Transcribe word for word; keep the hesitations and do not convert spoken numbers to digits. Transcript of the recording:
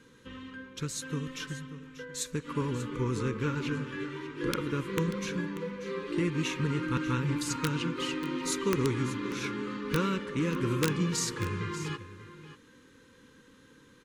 Czas toczy swe koła po zegarze, prawda w oczy, kiedyś mnie Pani wskażesz, skoro już tak jak w walizkę